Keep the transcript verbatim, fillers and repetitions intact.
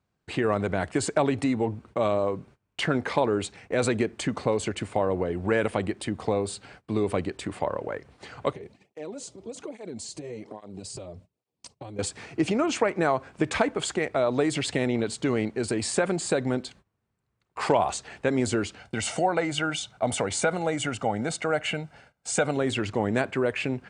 here on the back. This L E D will uh, turn colors as I get too close or too far away. Red if I get too close, blue if I get too far away. Okay, and let's let's go ahead and stay on this. Uh, on this. If you notice right now, the type of scan, uh, laser scanning it's doing is a seven-segment cross. That means there's there's four lasers. I'm sorry, seven lasers going this direction, seven lasers going that direction,